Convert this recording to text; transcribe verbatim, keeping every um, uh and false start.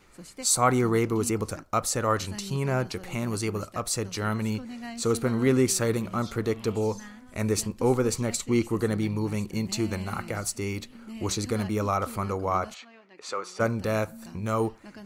Saudi Arabia was able to upset Argentina, Japan was able to upset Germany. So it's been really exciting, unpredictable. And this over this next week, we're going to be moving into the knockout stage, which is going to be a lot of fun to watch. So it's sudden death, no